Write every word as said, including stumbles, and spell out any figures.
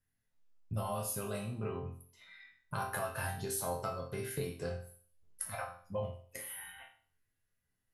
Nossa, eu lembro. Aquela carne de sol tava perfeita. Era muito bom.